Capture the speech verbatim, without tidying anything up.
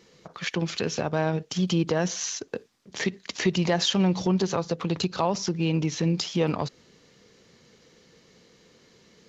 abgestumpft ist. Aber die, die das, für, für die das schon ein Grund ist, aus der Politik rauszugehen, die sind hier in Ost.